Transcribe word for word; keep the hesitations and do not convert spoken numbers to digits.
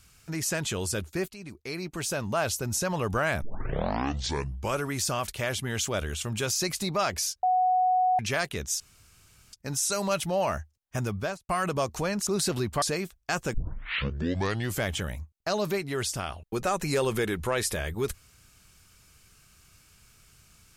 and essentials at fifty to eighty percent less than similar brands. Buttery soft cashmere sweaters from just sixty bucks. Jackets, and so much more. And the best part about Quince, exclusively safe, ethical manufacturing. Elevate your style without the elevated price tag with